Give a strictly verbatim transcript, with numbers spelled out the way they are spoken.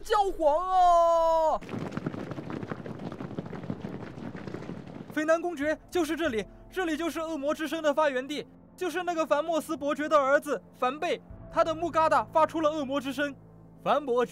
教皇啊！斐南公爵，就是这里，这里就是恶魔之声的发源地，就是那个凡莫斯伯爵的儿子凡贝，他的木疙瘩发出了恶魔之声。凡伯爵